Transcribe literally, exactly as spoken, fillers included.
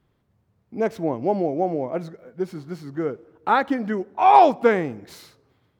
Next one, one more, one more. I just this is this is good. I can do all things